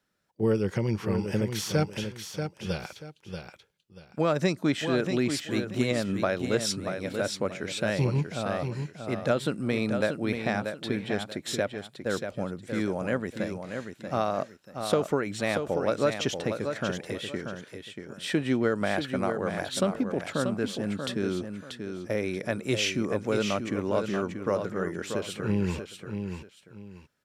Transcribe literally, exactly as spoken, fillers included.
where they're coming from and accept and accept that that. Well, I think we should well, at least should begin, at least by begin listening, by if listening, that's what you're saying. What you're saying. Uh, uh, it doesn't mean it doesn't that we mean have that to we just have accept, just their accept point of view on everything. On everything. Uh, uh, so, for example, so for example let's just take a current issue. current issue. Should you wear a mask or not wear a mask? Some people turn this into a an issue of whether or not you love your brother or your sister.